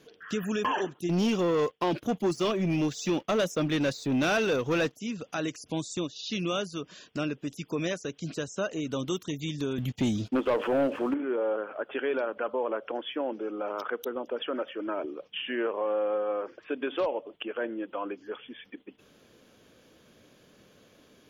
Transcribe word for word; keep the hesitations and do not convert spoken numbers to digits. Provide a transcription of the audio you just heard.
Que voulez-vous obtenir euh, en proposant une motion à l'Assemblée nationale relative à l'expansion chinoise dans le petit commerce à Kinshasa et dans d'autres villes euh, du pays? Nous avons voulu euh, attirer d'abord l'attention de la représentation nationale sur euh, ce désordre qui règne dans l'exercice du pays.